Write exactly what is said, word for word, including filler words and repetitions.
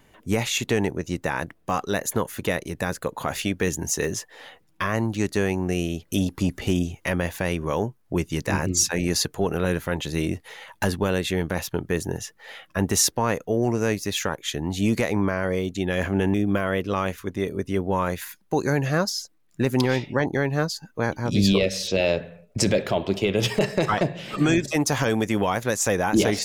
yes, you're doing it with your dad, but let's not forget your dad's got quite a few businesses and you're doing the E P P M F A role with your dad. Mm-hmm. So you're supporting a load of franchisees as well as your investment business. And despite all of those distractions, you getting married, you know, having a new married life with your, with your wife, bought your own house, live in your own, rent your own house? How, how do you Yes, uh, it's a bit complicated. Right. Moved into home with your wife, let's say that. Yes. So you